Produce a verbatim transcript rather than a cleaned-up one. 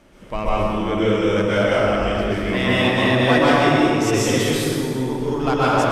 Pour la